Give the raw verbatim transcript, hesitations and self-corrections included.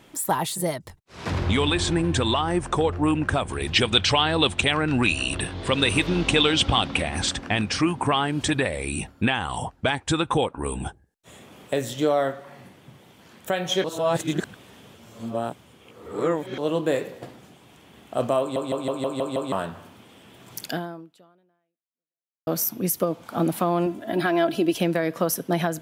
slash zip. You're listening to live courtroom coverage of the trial of Karen Read from the Hidden Killers podcast and True Crime Today. Now, back to the courtroom. As your friendship lost a little bit about John. Um, John and I, we spoke on the phone and hung out. He became very close with my husband.